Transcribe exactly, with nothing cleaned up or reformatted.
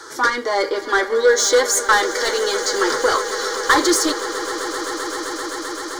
Find that if my ruler shifts, I'm cutting into my quilt. I just take